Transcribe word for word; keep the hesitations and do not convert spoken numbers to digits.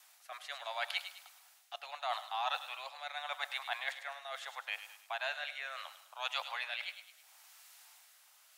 സംശയം ഉളവാക്കി. അതുകൊണ്ടാണ് ആറ് ദുരൂഹമരണങ്ങളെ പറ്റിയും അന്വേഷിക്കണമെന്നാവശ്യപ്പെട്ട് പരാതി നൽകിയതെന്നും റോജോ മൊഴി നൽകി.